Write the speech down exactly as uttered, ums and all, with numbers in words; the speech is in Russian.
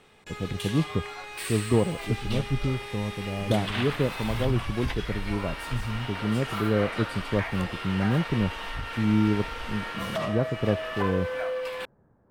такая проходушка, все здорово. Очень очень что-то, да. Да, и это помогало еще больше это развивать. Uh-huh. То есть для меня это было очень классными такими моментами. И вот я как раз